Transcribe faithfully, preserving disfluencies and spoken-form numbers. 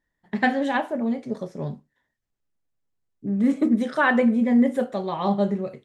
انا مش عارفه الاغنيه تبقى خسران. دي, دي قاعده جديده الناس طلعوها دلوقتي.